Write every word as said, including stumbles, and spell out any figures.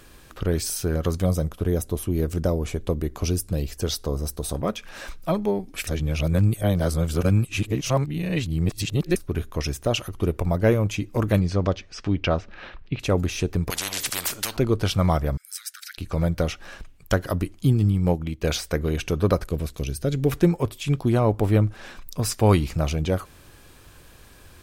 któreś z rozwiązań, które ja stosuję, wydało się Tobie korzystne i chcesz to zastosować, albo z których korzystasz, a które pomagają Ci organizować swój czas i chciałbyś się tym podzielić. Do tego też namawiam. Zostaw taki komentarz, tak aby inni mogli też z tego jeszcze dodatkowo skorzystać, bo w tym odcinku ja opowiem o swoich narzędziach,